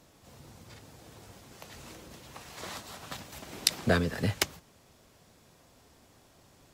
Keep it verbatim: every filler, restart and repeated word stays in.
ダメだね。